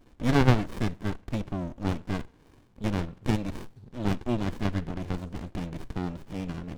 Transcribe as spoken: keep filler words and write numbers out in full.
you don't really think that people like that, you know, dated, like almost everybody has a bit of David Byrne in on it.